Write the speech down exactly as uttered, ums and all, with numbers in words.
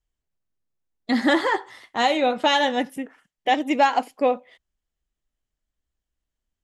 ايوه فعلا، ما انت تاخدي بقى افكار.